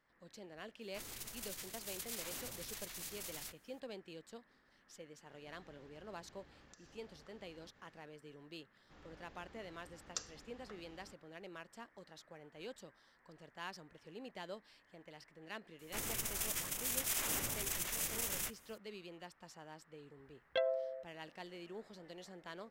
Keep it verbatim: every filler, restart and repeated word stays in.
ochenta en alquiler y doscientos veinte en derecho de superficie, de las que ciento veintiocho se desarrollarán por el Gobierno vasco y ciento setenta y dos a través de Irumbí. Por otra parte, además de estas trescientas viviendas, se pondrán en marcha otras cuarenta y ocho, concertadas a un precio limitado y ante las que tendrán prioridad de acceso a aquellos que estén en el registro de viviendas tasadas de Irumbí. Para el alcalde de Irún, José Antonio Santano,